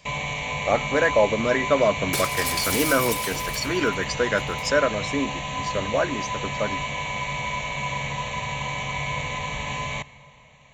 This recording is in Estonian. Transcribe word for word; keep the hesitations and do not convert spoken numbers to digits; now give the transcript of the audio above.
Rakvere kaubamärgiga vaatlumpakendis on imehukesteks viiludeks tõigatud Serrano svingid, mis on valmistatud traditsioon.